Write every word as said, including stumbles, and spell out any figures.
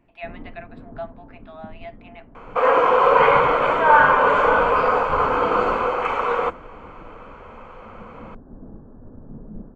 Definitivamente creo que es un campo que todavía tiene...